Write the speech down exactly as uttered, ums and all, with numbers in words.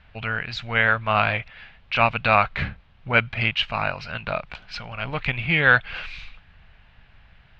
folder is where my Javadoc web page files end up. So when I look in here,